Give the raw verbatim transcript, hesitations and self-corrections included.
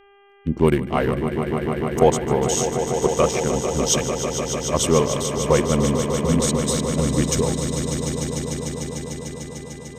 including iron, phosphorus, potassium, and zinc, as well as vitamins, minerals, and B twelve.